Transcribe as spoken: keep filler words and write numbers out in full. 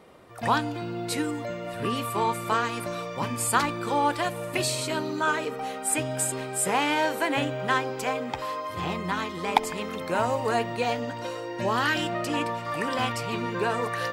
One, two, three, four, five. Once I caught a fish alive. Six, seven, eight, nine, ten. Then I let him go again. Why did you let him go?